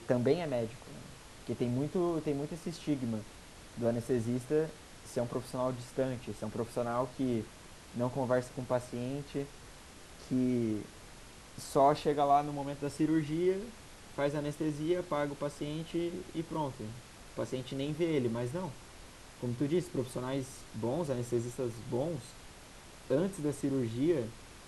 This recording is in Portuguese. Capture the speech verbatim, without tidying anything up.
também é médico, né? Porque tem muito, tem muito esse estigma do anestesista ser um profissional distante, ser um profissional que não conversa com o paciente, que só chega lá no momento da cirurgia, faz anestesia, paga o paciente e pronto. O paciente nem vê ele, mas não. Como tu disse, profissionais bons, anestesistas bons, antes da cirurgia,